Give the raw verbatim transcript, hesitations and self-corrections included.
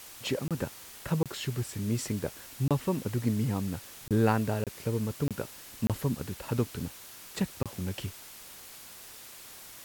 ꯔꯥꯖ꯭ꯌ ꯑꯃꯗ ꯊꯕꯛ ꯁꯨꯕ ꯁꯤꯟꯃꯤꯁꯤꯡꯗ ꯃꯐꯝ ꯑꯗꯨꯒꯤ ꯃꯤꯌꯥꯝꯅ ꯂꯥꯟꯗꯥꯔꯛꯂꯕ ꯃꯇꯨꯡꯗ ꯃꯐꯝ ꯑꯗꯨ ꯊꯥꯗꯣꯛꯇꯨꯅ ꯆꯠꯄ ꯍꯧꯅꯈꯤ꯫